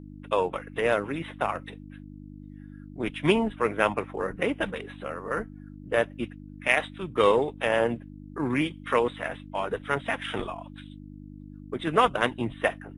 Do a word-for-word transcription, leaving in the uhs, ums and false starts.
over. They are restarted, which means, for example, for a database server, that it has to go and reprocess all the transaction logs, which is not done in seconds.